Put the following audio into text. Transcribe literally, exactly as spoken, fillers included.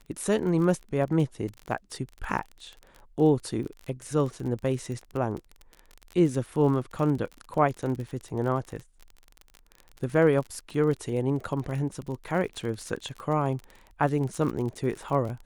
It certainly must be admitted that to patch, or to exult in the basest blank, is a form of conduct quite unbefitting an artist. The very obscurity and incomprehensible character of such a crime adding something to its horror.